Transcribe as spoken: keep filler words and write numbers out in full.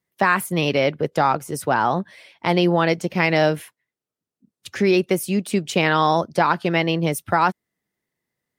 fascinated with dogs as well. And he wanted to kind of create this YouTube channel documenting his process.